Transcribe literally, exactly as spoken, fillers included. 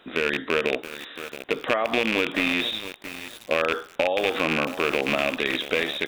very brittle. The problem with these are all of them are brittle nowadays, basically.